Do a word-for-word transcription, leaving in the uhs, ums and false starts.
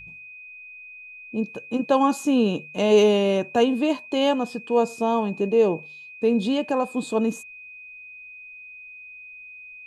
Ent- Então, assim, é, tá invertendo a situação, entendeu? Tem dia que ela funciona em